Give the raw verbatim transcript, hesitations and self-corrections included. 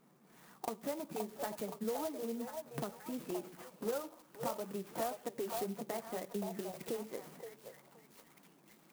Alternatives such as lower limb prosthesis will probably serve the patient better in these cases.